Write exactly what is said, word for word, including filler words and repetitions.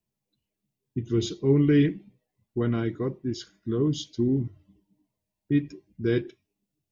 It was only when I got this close to it that